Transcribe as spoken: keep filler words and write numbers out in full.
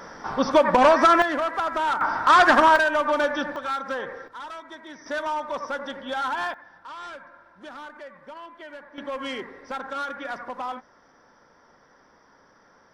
उसको भरोसा नहीं होता था। आज हमारे लोगों ने जिस प्रकार से आरोग्य की सेवाओं को सज्ज किया है, आज बिहार के गांव के व्यक्ति को भी सरकार की अस्पताल